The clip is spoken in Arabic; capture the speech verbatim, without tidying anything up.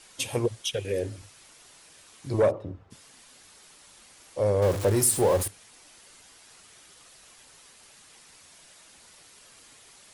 مش حلو شغال دلوقتي. آه باريس وارسنال.